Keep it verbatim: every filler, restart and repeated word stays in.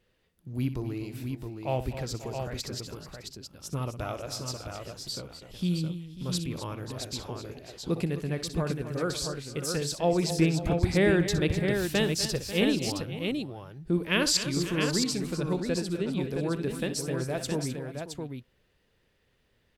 We believe, we believe, all because of what Christ has done. It's not about us, it's about us. So he must be honored as holy. Looking at the next part of the verse, it says, always being prepared to make a defense to anyone who asks you for a reason for the hope that is within you. The word defense there, that's where we, that's where we